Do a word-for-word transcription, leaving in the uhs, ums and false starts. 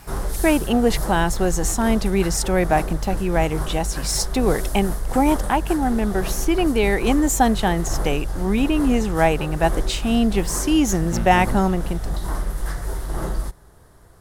Grade English class was assigned to read a story by Kentucky writer Jesse Stewart. And Grant, I can remember sitting there in the Sunshine State reading his writing about the change of seasons back home in Kentucky.